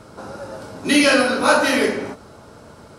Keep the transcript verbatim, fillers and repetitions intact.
நீங்கள் பார்த்தீர்கள்